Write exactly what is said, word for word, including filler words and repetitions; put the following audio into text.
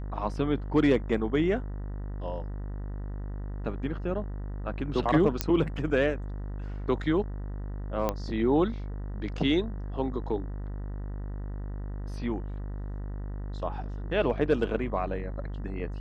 عاصمة كوريا الجنوبية. اه طب اديني اختيارات، اكيد مش طوكيو. هعرفها بسهولة كده يعني. طوكيو، اه سيول، بكين، هونج كونج. سيول. صح يا فندم. هي الوحيدة اللي غريبة عليا، فاكيد هي دي.